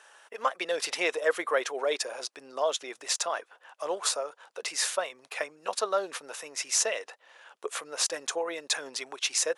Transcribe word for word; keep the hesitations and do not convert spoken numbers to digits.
It might be noted here that every great orator has been largely of this type, and also that his fame came not alone from the things he said, but from the stentorian tones in which he said